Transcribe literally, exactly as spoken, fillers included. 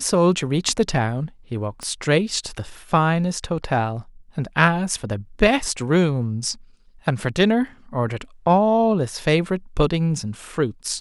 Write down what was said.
So to reach the town, he walked straight to the finest hotel and asked for the best rooms, and for dinner ordered all his favourite puddings and fruits.